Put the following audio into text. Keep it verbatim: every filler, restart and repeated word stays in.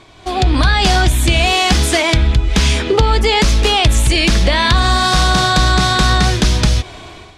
Мое сердце будет петь всегда.